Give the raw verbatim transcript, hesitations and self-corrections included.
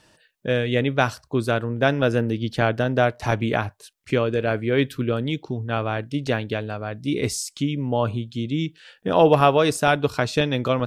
یعنی وقت گذروندن و زندگی کردن در طبیعت، پیاده روی‌های طولانی، کوهنوردی، جنگل نوردی، اسکی، ماهیگیری. آب و هوای سرد و خشن انگار